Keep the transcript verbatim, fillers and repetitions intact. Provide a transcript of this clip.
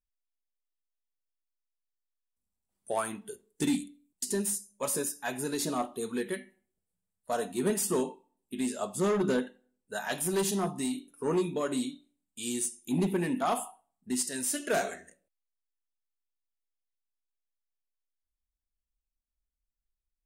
Point three. Distance versus acceleration are tabulated. For a given slope, it is observed that the acceleration of the rolling body is independent of distance travelled.